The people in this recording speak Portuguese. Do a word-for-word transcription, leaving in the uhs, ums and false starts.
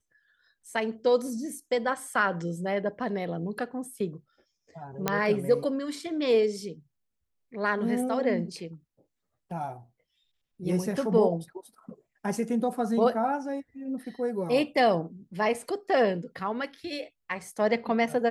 saem todos despedaçados, né, da panela. Nunca consigo. Cara, Mas eu, eu comi um shimeji lá no hum, restaurante. Tá. E, e aí você achou bom? bom? Aí você tentou fazer em casa e não ficou igual. Então, vai escutando. Calma que a história começa